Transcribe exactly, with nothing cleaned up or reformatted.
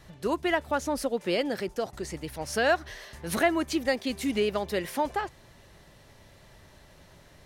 Doper la croissance européenne, rétorquent ses défenseurs. Vrai motif d'inquiétude et éventuel fantasme.